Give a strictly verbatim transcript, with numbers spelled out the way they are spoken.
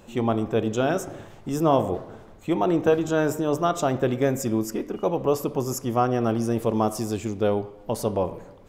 Human Intelligence i znowu Human Intelligence nie oznacza inteligencji ludzkiej, tylko po prostu pozyskiwanie, analizę informacji ze źródeł osobowych.